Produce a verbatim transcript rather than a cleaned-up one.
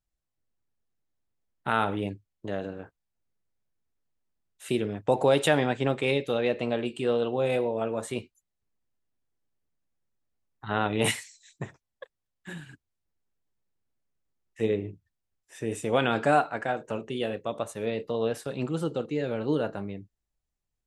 Ah, bien, ya, ya, ya. Firme. Poco hecha, me imagino que todavía tenga el líquido del huevo o algo así. Ah, bien. Sí, sí, sí. Bueno, acá, acá tortilla de papa se ve todo eso, incluso tortilla de verdura también.